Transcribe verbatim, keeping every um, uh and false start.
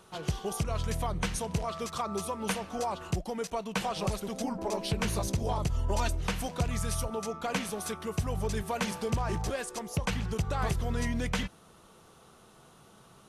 On soulage les fans, sans bourrage de crâne, nos hommes nous encouragent. On commet pas d'outrage, on reste cool pendant que chez nous ça se courave. On reste focalisé sur nos vocalises, on sait que le flow vaut des valises de mailles. Pèse comme cent kilos de taille, parce qu'on est une équipe.